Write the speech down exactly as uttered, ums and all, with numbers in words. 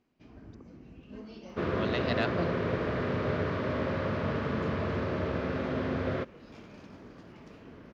Boleh, ada apa?